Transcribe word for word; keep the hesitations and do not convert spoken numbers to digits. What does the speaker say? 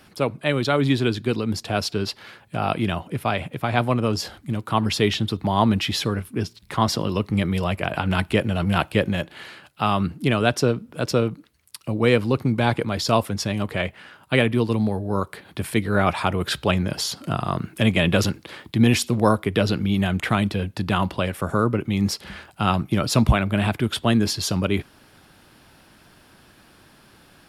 So anyways, I always use it as a good litmus test as, uh, you know, if I if I have one of those, you know, conversations with mom and she sort of is constantly looking at me like I, I'm not getting it, I'm not getting it. Um, you know, that's a that's a, a way of looking back at myself and saying, okay, I got to do a little more work to figure out how to explain this. Um, and again, it doesn't diminish the work. It doesn't mean I'm trying to to downplay it for her, but it means, um, you know, at some point I'm going to have to explain this to somebody.